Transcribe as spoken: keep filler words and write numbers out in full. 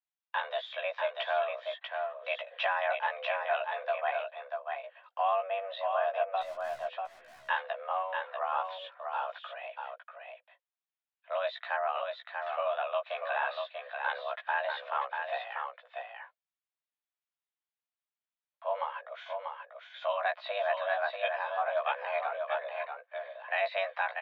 and the slithy toes did gyre and jingle in the wave. All mimsy were the buttons, and the moan wraths outgrabe. Lewis Carroll through the looking glass, and what Alice found there. Pumahdus, suuret siivet löivät yhä horjuvan neidon yllä. Reisiin